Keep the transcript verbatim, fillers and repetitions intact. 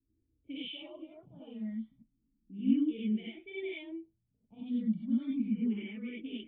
to show your players you invest in them and you're willing to do whatever it takes